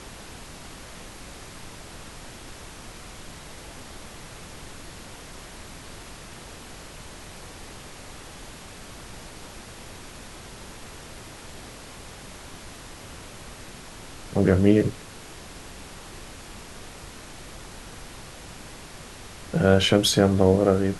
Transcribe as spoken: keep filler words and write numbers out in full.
جميل. آه، شمسية مدورة غيب.